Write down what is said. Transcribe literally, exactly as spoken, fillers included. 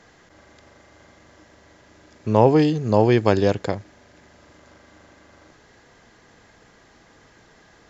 новый новый валерка